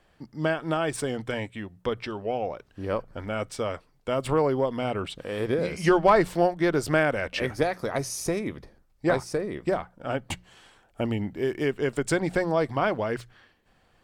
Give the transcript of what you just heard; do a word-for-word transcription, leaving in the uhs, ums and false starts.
Matt and I saying thank you, but your wallet. Yep. And that's uh, that's really what matters. It is. Your wife won't get as mad at you. Exactly. I saved. Yeah. I saved. Yeah. I, I mean, if if it's anything like my wife,